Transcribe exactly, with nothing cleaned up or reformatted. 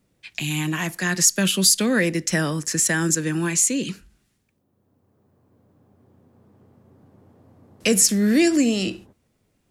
And I've got a special story to tell to Sounds of N Y C. It's really